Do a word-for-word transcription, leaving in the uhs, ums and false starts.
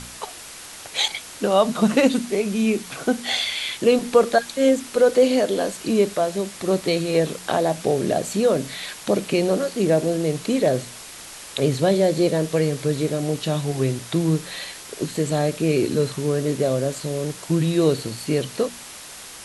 No va a poder seguir. Lo importante es protegerlas y de paso proteger a la población, porque no nos digamos mentiras. Eso allá llegan, por ejemplo, llega mucha juventud. Usted sabe que los jóvenes de ahora son curiosos, ¿cierto?